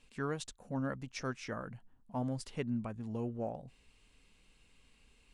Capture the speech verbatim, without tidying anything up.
obscurest corner of the churchyard, almost hidden by the low wall.